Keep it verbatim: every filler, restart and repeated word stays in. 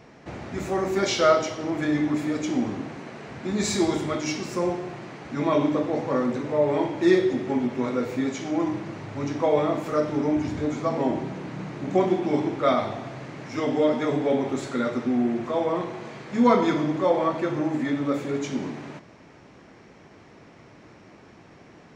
e foram fechados por um veículo Fiat Uno. Iniciou-se uma discussão e uma luta corporal entre Cauã e o condutor da Fiat Uno, onde Cauã fraturou um dos dedos da mão. O condutor do carro jogou, derrubou a motocicleta do Cauã e o amigo do Cauã quebrou o vidro da Fiat Uno.